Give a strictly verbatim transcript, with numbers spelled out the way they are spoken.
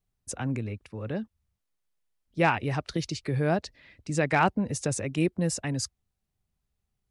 angelegt wurde? Ja, ihr habt richtig gehört, dieser Garten ist das Ergebnis eines